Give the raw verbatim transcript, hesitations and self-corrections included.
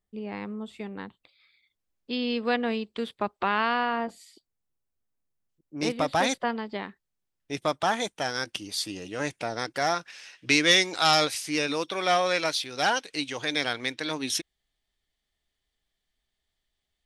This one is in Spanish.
Estabilidad emocional. Y bueno, ¿y tus papás? Mis Ellos papás están allá. Mis papás están aquí, sí, ellos están acá, viven hacia el otro lado de la ciudad y yo generalmente los visito.